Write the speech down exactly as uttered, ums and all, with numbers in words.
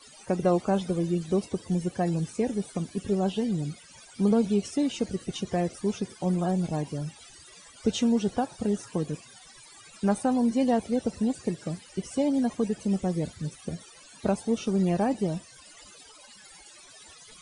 когда у каждого есть доступ к музыкальным сервисам и приложениям, многие все еще предпочитают слушать онлайн-радио. Почему же так происходит? На самом деле ответов несколько, и все они находятся на поверхности. Прослушивание радио